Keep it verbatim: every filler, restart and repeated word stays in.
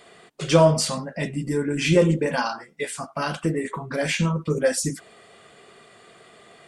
Johnson è di ideologia liberale e fa parte del Congressional Progressive Caucus.